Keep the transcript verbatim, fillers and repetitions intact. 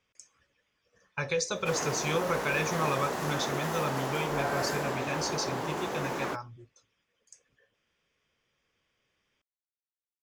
Aquesta prestació requereix un elevat coneixement de la millor i més recent evidència científica en aquest àmbit.